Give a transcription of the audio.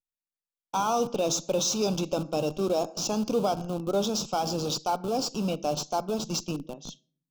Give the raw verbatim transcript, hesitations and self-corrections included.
A altres pressions i temperatura s'han trobat nombroses fases estables i metaestables distintes.